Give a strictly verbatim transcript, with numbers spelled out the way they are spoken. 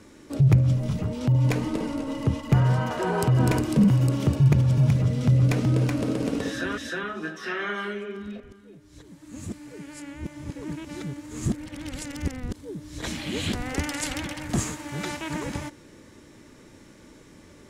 Summertime.